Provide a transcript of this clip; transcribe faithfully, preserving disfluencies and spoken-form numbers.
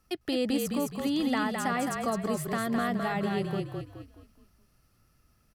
पेरिसको pre Lachaise कब्रिस्तानमा गाडिएको